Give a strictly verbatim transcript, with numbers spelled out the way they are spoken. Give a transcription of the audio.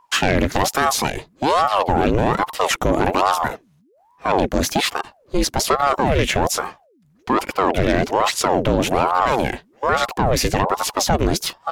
Электростанции и индивидуальную аптечку организма. Они пластичны и способны увеличиваться. Тот, кто уделяет мышцам должное внимание, может повысить работоспособность